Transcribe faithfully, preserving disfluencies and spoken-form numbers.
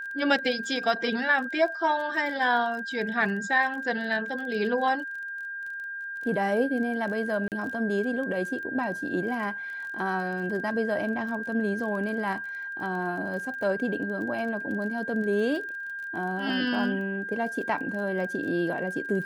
Nhưng mà tỷ chị có tính làm tiếp không hay là chuyển hẳn sang dần làm tâm lý luôn? Thì đấy, thế nên là bây giờ mình học tâm lý thì lúc đấy chị cũng bảo chị ý là ờ, thực ra bây giờ em đang học tâm lý rồi nên là ờ, sắp tới thì định hướng của em là cũng muốn theo tâm lý. Ờ, Ừ, còn thế là chị tạm thời là chị gọi là chị từ